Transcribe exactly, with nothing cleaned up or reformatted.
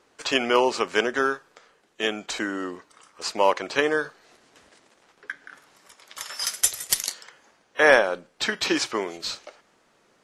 fifteen mils of vinegar into a small container. Add two teaspoons